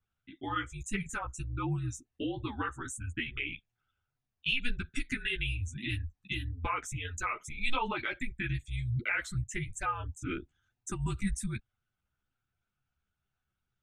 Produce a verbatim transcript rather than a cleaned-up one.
or if he takes out to notice all the references they make, even the pickaninnies in, in Boxy and Topsy. You know, like, I think that if you actually take time to, to look into it,